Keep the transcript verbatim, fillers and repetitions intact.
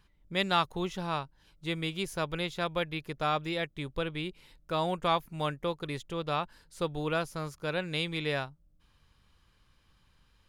में नाखुश हा जे मिगी सभनें शा बड्डी कताबें दी हट्टी उप्पर बी "काउंट ऑफ मोंटे क्रिस्टो" दा सबूरा संस्करण नेईं मिलेआ।